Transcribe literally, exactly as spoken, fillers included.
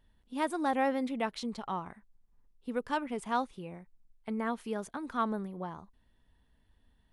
He has a letter of introduction to R. He recovered his health here, and now feels uncommonly well.